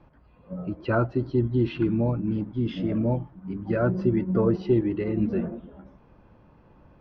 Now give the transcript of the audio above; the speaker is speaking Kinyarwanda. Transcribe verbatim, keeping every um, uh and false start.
icyatsi cyibyishimo nibyishimo, ibyatsi bitoshye birenze